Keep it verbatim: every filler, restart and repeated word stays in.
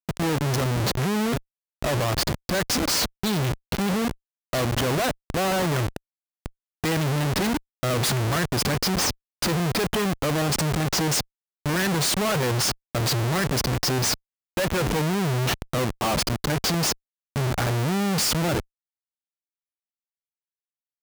of Austin, Texas, E. Peter of Gillette, Wyoming, Danny Hinton of Saint Marcos, Texas, Tiffany Tipton of Austin, Texas, Miranda Suarez of Saint Marcos, Texas, Becca Farouche of Austin, Texas, and Irene Suarez.